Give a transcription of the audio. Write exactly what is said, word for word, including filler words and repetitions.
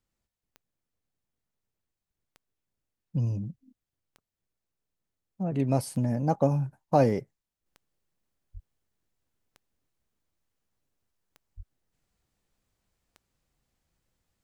うん。ありますね。なんか、はい。